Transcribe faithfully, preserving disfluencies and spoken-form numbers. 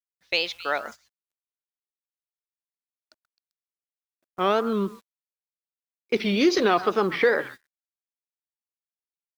phage growth? Um, if you use enough of them, sure.